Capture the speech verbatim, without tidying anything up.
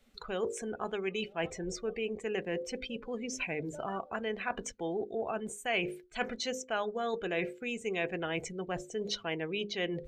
Quilts and other relief items were being delivered to people whose homes are uninhabitable or unsafe. Temperatures fell well below freezing overnight in the Western China region.